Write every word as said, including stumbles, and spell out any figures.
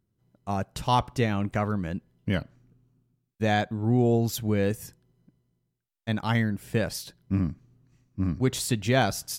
uh, top-down government yeah. that rules with an iron fist, mm-hmm. Mm-hmm. which suggests